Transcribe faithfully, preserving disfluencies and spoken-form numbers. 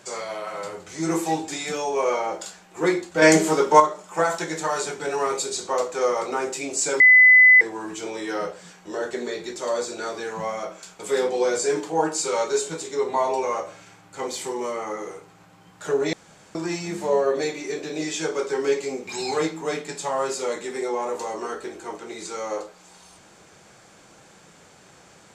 Uh, beautiful deal, uh, great bang for the buck. Crafter guitars have been around since about uh, nineteen seventy. They were originally uh, American-made guitars, and now they're uh, available as imports. Uh, this particular model uh, comes from uh, Korea, I believe, or maybe Indonesia, but they're making great, great guitars, uh, giving a lot of uh, American companies uh,